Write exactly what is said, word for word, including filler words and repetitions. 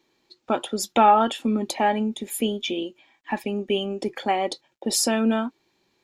but was barred from returning to Fiji, having been declared persona